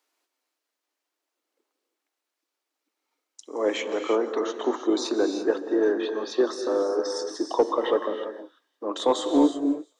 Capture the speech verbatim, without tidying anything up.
Ouais, je suis d'accord avec toi. Je trouve que aussi la liberté euh, financière, ça, c'est propre à chacun. Dans le sens où